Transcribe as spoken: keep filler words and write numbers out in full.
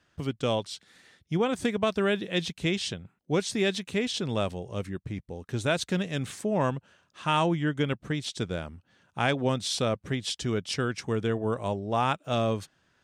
of adults, you want to think about their ed- education. What's the education level of your people? Because that's going to inform how you're going to preach to them. I once uh, preached to a church where there were a lot of